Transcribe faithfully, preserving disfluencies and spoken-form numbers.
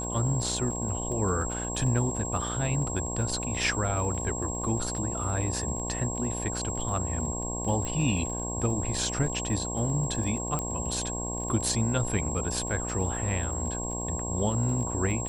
uncertain horror to know that behind the dusky shroud there were ghostly eyes intently fixed upon him, while he, though he stretched his own to the utmost, could see nothing but a spectral hand, and one great